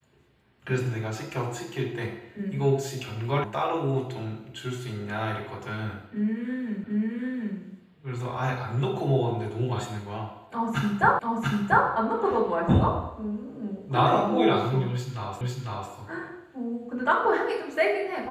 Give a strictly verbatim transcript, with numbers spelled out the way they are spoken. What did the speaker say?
그래서 내가 시켜, 시킬 때 음. 이거 혹시 견과류 따로 좀 줄 수 있냐 이랬거든. 음, 음. 그래서 아예 안 넣고 먹었는데 너무 맛있는 거야. 아 진짜? 아 진짜? 안 넣고 먹어도 맛있어? 음. 나는 오히려 안 넣는 게 훨씬 나았어. 훨씬 나았어. 오, 근데 땅콩 향이 좀 세긴 해.